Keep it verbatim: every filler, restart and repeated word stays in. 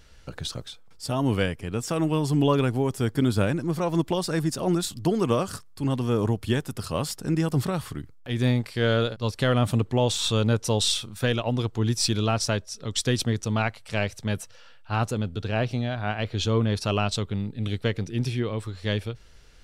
Straks. Samenwerken, dat zou nog wel eens een belangrijk woord kunnen zijn. Mevrouw van der Plas, even iets anders. Donderdag, toen hadden we Rob Jetten te gast en die had een vraag voor u. Ik denk uh, dat Caroline van der Plas, uh, net als vele andere politici, de laatste tijd ook steeds meer te maken krijgt met haat en met bedreigingen. Haar eigen zoon heeft daar laatst ook een indrukwekkend interview over gegeven.